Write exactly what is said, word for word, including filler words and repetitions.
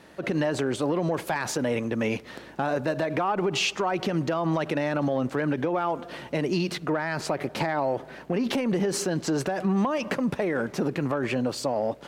Nebuchadnezzar is a little more fascinating to me. Uh, that, that God would strike him dumb like an animal and for him to go out and eat grass like a cow. When he came to his senses, that might compare to the conversion of Saul.